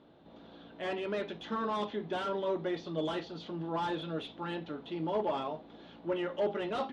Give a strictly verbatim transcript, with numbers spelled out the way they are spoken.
And you may have to turn off your download based on the license from Verizon or Sprint or T-Mobile when you're opening up